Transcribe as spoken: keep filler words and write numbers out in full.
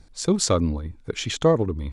so suddenly that she startled me.